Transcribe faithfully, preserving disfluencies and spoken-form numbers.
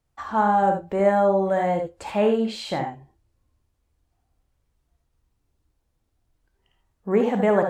Habilitation. Rehabilitation.